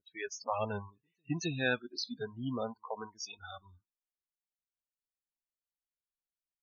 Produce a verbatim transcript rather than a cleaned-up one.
dass wir jetzt warnen, hinterher wird es wieder niemand kommen gesehen haben.